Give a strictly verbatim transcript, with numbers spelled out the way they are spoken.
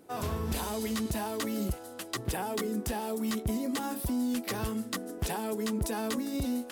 Tawi tawi, tawi tawi imafika. Tawi tawi,